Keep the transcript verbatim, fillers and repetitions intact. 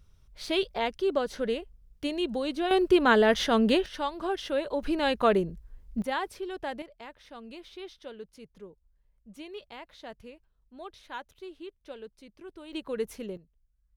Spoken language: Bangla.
সেই একই বছরে তিনি বৈজয়ন্তীমালার সঙ্গে সংঘর্ষে অভিনয় করেন, যা ছিল তাদের একসঙ্গে শেষ চলচ্চিত্র; যিনি একসাথে মোট সাতটি হিট চলচ্চিত্র তৈরি করেছিলেন।